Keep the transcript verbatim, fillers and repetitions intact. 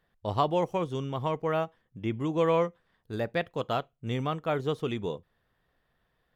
অহা বৰ্ষৰ জুন মাহৰ পৰা ডিব্ৰুগড়ৰ লেপেটকটাত নিৰ্মাণ কাৰ্য চলিব